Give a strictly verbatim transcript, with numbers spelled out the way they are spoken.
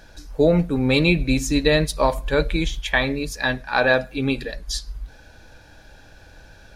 Home to many descendants of Turkish, Chinese and Arab immigrants.